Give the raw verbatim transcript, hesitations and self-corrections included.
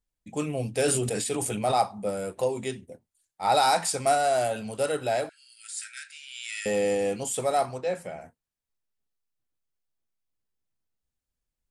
يكون ممتاز وتأثيره في الملعب آه، قوي جدا، على عكس ما المدرب لعبه السنة دي آه، نص ملعب مدافع.